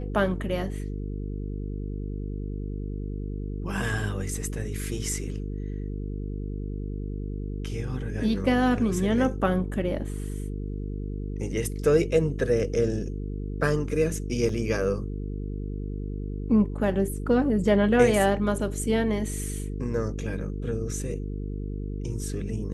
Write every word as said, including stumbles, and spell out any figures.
páncreas. Wow, ese está difícil. ¿Qué órgano? Hígado, riñón o páncreas. Estoy entre el páncreas y el hígado. ¿Cuál escoges? Ya no le voy es... a dar más opciones. No, claro, produce insulina.